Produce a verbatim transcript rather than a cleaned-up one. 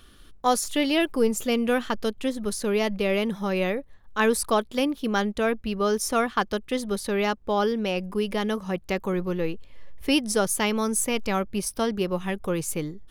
অষ্ট্ৰেলিয়াৰ কুইন্সলেণ্ডৰ সাতত্ৰিছ বছৰীয়া ডেৰেন হয়াৰ আৰু স্কটলেণ্ড সীমান্তৰ পিবলছৰ সাতত্ৰিছ বছৰীয়া পল মেকগুইগানক হত্যা কৰিবলৈ ফিটজচাইমন্সে তেওঁৰ পিস্তল ব্যৱহাৰ কৰিছিল।